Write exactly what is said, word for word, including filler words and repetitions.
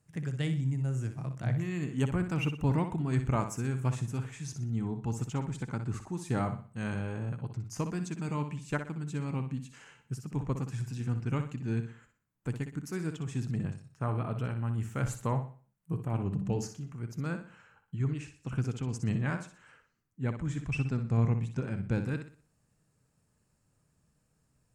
tego daily nie nazywał, tak? Nie, nie. Ja pamiętam, że po roku mojej pracy właśnie coś się zmieniło, bo zaczęła być taka dyskusja e, o tym, co będziemy robić, jak to będziemy robić. Więc to był chyba dwa tysiące dziewiąty rok, kiedy tak jakby coś zaczęło się zmieniać. Całe Agile Manifesto dotarło do Polski, powiedzmy, i u mnie się to trochę zaczęło zmieniać. Ja później poszedłem do robić do Embedded.